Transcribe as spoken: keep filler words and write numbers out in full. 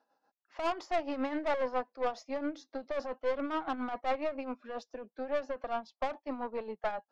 Fa un seguiment de les actuacions dutes a terme en matèria d'infraestructures de transport i mobilitat.